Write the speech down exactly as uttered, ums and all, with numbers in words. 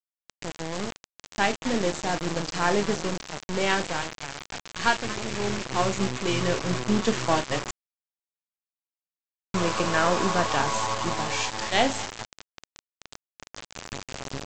zeigt Melissa, wie mentale Gesundheit mehr sein kann. Atemübungen, Pausenpläne und gute Fortsetzungen. Wir genau über das, über Stress